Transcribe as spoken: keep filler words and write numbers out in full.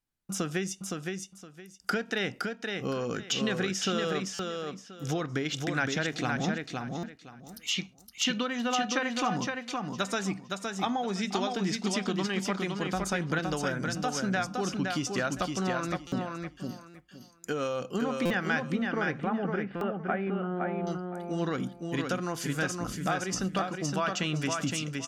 să vezi, să vezi, să vezi către, către uh, cine vrei să, cine vrei să vorbești, vorbești prin acea reclamă, acea reclamă și ce dorești de la acea reclamă. Acea reclamă. De asta zic, de asta zic. Am auzit o altă discuție că, domnule, e foarte important să ai brand awareness. Da, sunt de acord cu chestia asta până la un anumit punct. În opinia mea, bine mea, reclamă vrei să ai un R O I, return of investment. Da, vrei să întoarcă cumva acea investiție.